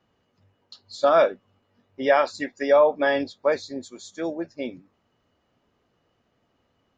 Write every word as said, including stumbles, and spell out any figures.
So he asked if the old man's blessings were still with him.